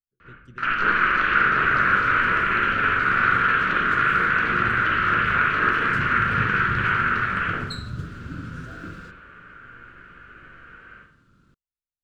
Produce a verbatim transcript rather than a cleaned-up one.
Pek gidelim.